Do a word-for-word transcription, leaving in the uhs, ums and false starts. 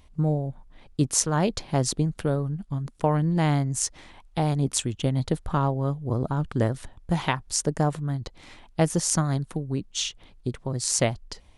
more. Its light has been thrown on foreign lands, and its regenerative power will outlive, perhaps, the government, as a sign for which it was set.